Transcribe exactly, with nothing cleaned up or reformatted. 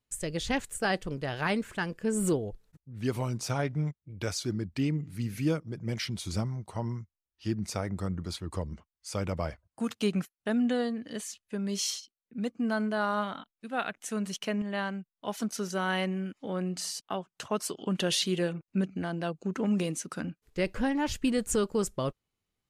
aus der Geschäftsleitung der Rheinflanke so: Wir wollen zeigen, dass wir mit dem, wie wir mit Menschen zusammenkommen, jedem zeigen können, du bist willkommen. Sei dabei. Gut gegen Fremdeln ist für mich miteinander, über Aktionen sich kennenlernen, offen zu sein und auch trotz Unterschiede miteinander gut umgehen zu können. Der Kölner Spielezirkus baut